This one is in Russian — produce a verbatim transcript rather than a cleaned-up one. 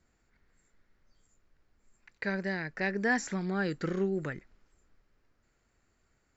когда когда сломают рубль